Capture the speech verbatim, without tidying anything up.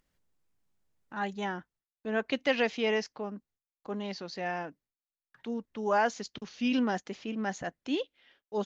Ah, ya. Pero ¿a qué te refieres con, con eso? O sea, ¿tú, tú haces, tú filmas, te filmas a ti?